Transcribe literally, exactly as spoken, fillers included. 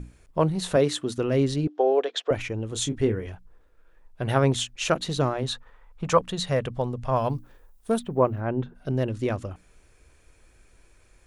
On his face was the lazy, bored expression of a superior, and having shut his eyes, he dropped his head upon the palm, first of one hand and then of the other.